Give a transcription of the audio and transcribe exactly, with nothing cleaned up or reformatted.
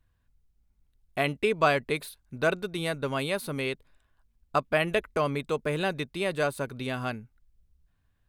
Antibiotics ਦਰਦ ਦੀਆਂ ਦਵਾਈਆਂ ਸਮੇਤ ਐਪੈਂਡਕਟੌਮੀ ਤੋਂ ਪਹਿਲਾਂ ਦਿੱਤੀਆਂ ਜਾ ਸਕਦੀਆਂ ਹਨ।